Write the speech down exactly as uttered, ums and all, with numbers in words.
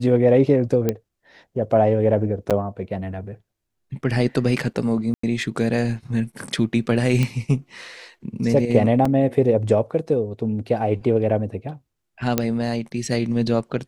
जी वगैरह ही खेलते हो फिर, या पढ़ाई वगैरह भी करते हो वहाँ पे कनाडा पे? पढ़ाई तो भाई ख़त्म हो गई मेरी, शुक्र है। मैं छूटी पढ़ाई अच्छा, मेरे। कनाडा में फिर अब जॉब करते हो तुम? क्या आईटी वगैरह में थे क्या? हाँ भाई, मैं आईटी साइड में जॉब करता